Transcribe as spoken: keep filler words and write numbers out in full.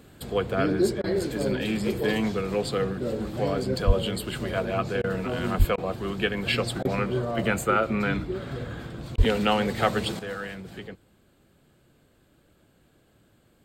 Exploit that is, is, is an easy thing, but it also requires intelligence, which we had out there, and, and I felt like we were getting the shots we wanted against that, and then, you know, knowing the coverage that they're in, the pick and